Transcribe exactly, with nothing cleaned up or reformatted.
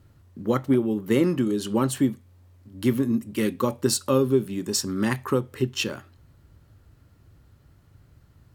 what we will then do is once we've given got this overview, this macro picture,